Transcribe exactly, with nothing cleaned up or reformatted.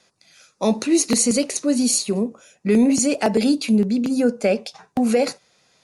En plus de ses expositions, le musée abrite une bibliothèque, ouverte